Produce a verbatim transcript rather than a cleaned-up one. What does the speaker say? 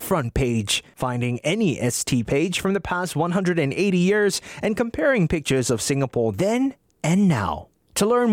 front page, finding any S T page from the past one hundred eighty years and comparing pictures of Singapore then and now. To learn